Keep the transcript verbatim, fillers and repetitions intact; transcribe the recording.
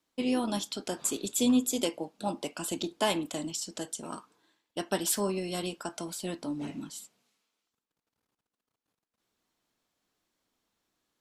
いるような人たち、一日でこうポンって稼ぎたいみたいな人たちはやっぱりそういうやり方をすると思います。